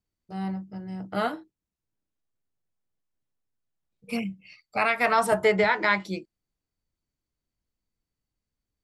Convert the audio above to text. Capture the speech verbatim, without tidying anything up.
Lá na panela. Hã? Caraca, nossa, T D A H aqui.